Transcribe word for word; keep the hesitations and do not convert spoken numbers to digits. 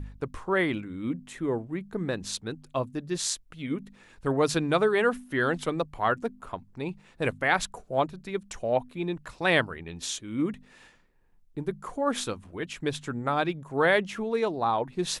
the prelude to a recommencement of the dispute, there was another interference on the part of the company, and a vast quantity of talking and clamoring ensued, in the course of which Mister Noddy gradually allowed his